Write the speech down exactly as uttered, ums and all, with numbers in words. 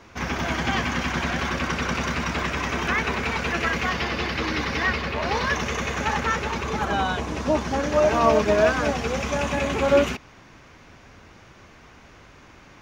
हो गया।